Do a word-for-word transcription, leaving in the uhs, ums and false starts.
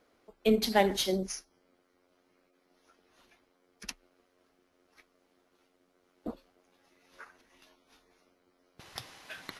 interventions.